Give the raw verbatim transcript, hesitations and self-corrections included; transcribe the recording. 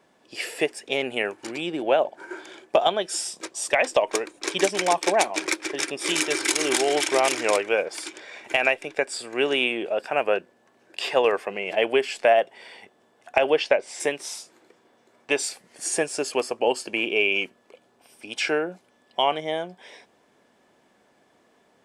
he fits in here really well. But unlike Skystalker, he doesn't walk around. As you can see, he just really rolls around here like this. And I think that's really a, kind of a killer for me. I wish that, I wish that since this, since this was supposed to be a feature on him,